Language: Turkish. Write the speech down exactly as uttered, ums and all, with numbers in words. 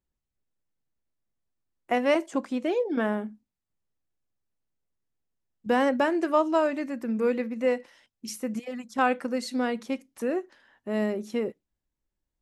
Evet, çok iyi değil mi? Ben ben de vallahi öyle dedim. Böyle bir de işte diğer iki arkadaşım erkekti. Ee, iki